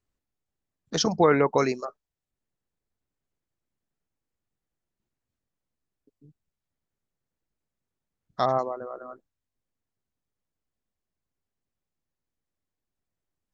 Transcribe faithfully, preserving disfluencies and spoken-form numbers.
Es un pueblo, Colima. Ah, vale, vale, vale.